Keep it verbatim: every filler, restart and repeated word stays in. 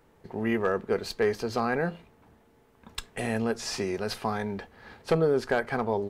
reverb, go to Space Designer, and let's see, let's find something that's got kind of a